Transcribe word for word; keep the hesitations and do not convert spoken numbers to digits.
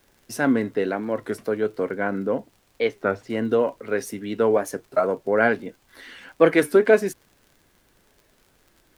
precisamente el amor que estoy otorgando está siendo recibido o aceptado por alguien. Porque estoy casi